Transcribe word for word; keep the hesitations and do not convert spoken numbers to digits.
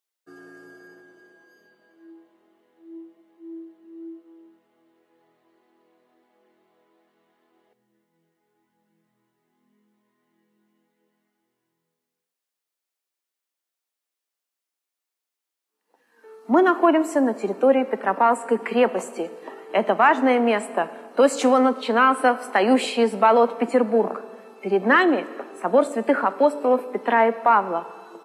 Мы находимся на территории Петропавловской крепости. Это важное место, то, с чего начинался встающий из болот Петербург. Перед нами собор святых апостолов Петра и Павла.